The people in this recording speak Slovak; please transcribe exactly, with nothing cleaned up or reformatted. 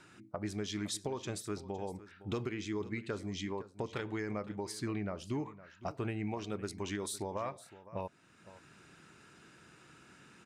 aby sme žili v spoločenstve s Bohom, dobrý život, víťazný život, potrebujeme, aby bol silný náš duch a to není možné bez Božieho slova.